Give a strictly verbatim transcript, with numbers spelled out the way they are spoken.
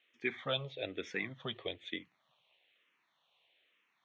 difference and the same frequency.